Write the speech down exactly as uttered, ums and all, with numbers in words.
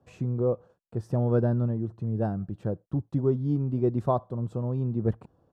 che stiamo vedendo negli ultimi tempi, cioè tutti quegli indie che di fatto non sono indie perché